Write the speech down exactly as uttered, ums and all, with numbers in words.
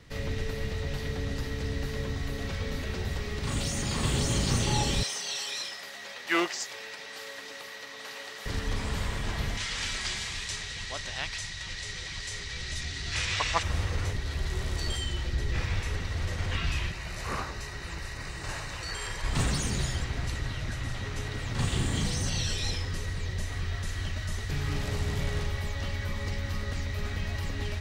Gooks. What the heck?